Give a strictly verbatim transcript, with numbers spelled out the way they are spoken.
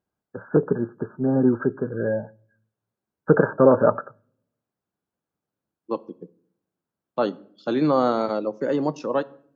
فكر استثماري وفكر فكر احترافي اكتر. بالظبط كده. طيب خلينا لو في اي ماتش قريب